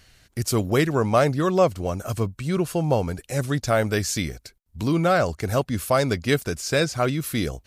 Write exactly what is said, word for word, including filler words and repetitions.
It's a way to remind your loved one of a beautiful moment every time they see it. Blue Nile can help you find the gift that says how you feel